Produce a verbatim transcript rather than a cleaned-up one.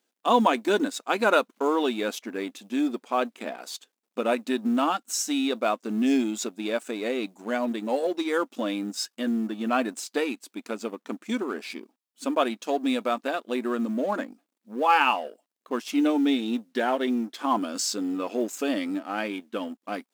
Oh my goodness, I got up early yesterday to do the podcast, but I did not see about the news of the F A A grounding all the airplanes in the United States because of a computer issue. Somebody told me about that later in the morning. Wow! Of course, you know me, doubting Thomas and the whole thing. I don't, I,